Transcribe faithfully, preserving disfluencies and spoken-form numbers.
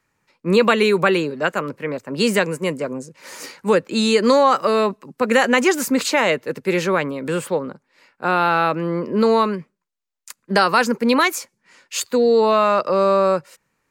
Не болею, болею, да, там, например, там есть диагноз, нет диагноза. Вот, и, но э, когда надежда смягчает это переживание, безусловно. Э, но, да, важно понимать, что... Э,